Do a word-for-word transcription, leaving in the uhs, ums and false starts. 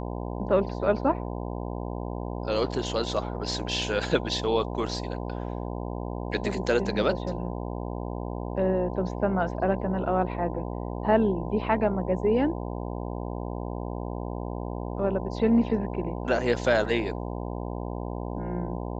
انت قلت السؤال صح؟ انا قلت السؤال صح بس مش مش هو الكرسي، لا. اديك طب التلات استنى اجابات. اشيلها. أه طب استنى اسألك انا الاول حاجة. هل دي حاجة مجازيا ولا بتشيلني فيزيكالي؟ لا هي فعليا.